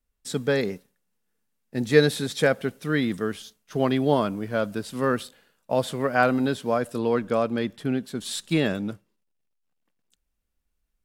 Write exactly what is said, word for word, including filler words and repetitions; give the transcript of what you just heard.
disobeyed. In Genesis chapter three, verse twenty-one, we have this verse. Also for Adam and his wife, the Lord God made tunics of skin